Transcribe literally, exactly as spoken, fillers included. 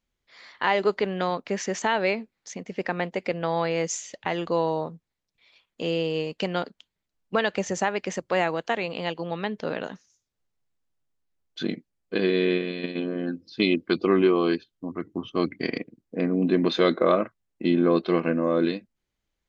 Algo que no, que se sabe científicamente que no es algo eh, que no, bueno, que se sabe que se puede agotar en, en algún momento, ¿verdad? Sí, eh, sí, el petróleo es un recurso que en un tiempo se va a acabar y lo otro es renovable